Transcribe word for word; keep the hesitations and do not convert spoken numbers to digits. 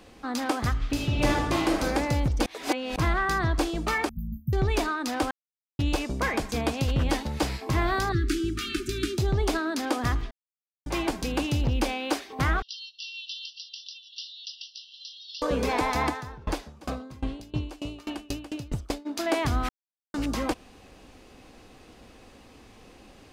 Juliano, happy, happy birthday. Happy birthday, Juliano. Happy birthday. Happy birthday, Juliano. Happy birthday. Happy... Oh yeah. Feliz cumpleaños.